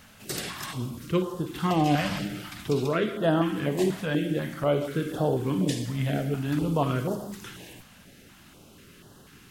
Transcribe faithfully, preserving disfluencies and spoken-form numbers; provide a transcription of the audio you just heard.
He took the time to write down everything that Christ had told him, and we have it in the Bible.